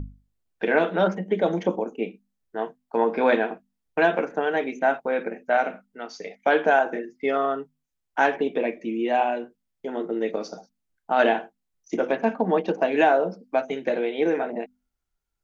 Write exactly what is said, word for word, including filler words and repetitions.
pero no, no se explica mucho por qué, ¿no? Como que, bueno, una persona quizás puede prestar, no sé, falta de atención, alta hiperactividad y un montón de cosas. Ahora, si lo pensás como hechos aislados, vas a intervenir de manera